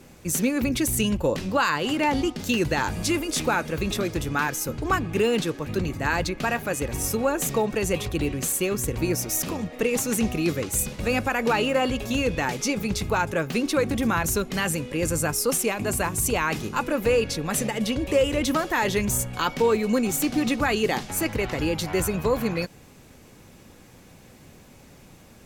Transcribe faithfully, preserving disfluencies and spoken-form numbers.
dois mil e vinte e cinco, Guaíra Liquida. De vinte e quatro a vinte e oito de março, uma grande oportunidade para fazer as suas compras e adquirir os seus serviços com preços incríveis. Venha para Guaíra Liquida, de vinte e quatro a vinte e oito de março, nas empresas associadas à SIAG. Aproveite uma cidade inteira de vantagens. Apoio Município de Guaíra, Secretaria de Desenvolvimento.